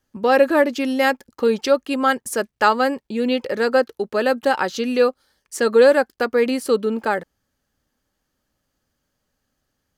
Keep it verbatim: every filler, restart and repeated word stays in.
बरगढ़ जिल्ल्यांत खंयच्यो किमान सत्तावन युनिट रगत उपलब्ध आशिल्ल्यो सगळ्यो रक्तपेढी सोदून काड.